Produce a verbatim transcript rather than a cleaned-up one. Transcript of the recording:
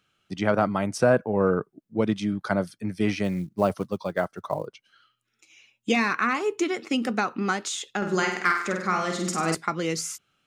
Did you have that mindset, or what did you kind of envision life would look like after college? Yeah, I didn't think about much of life after college until I was probably a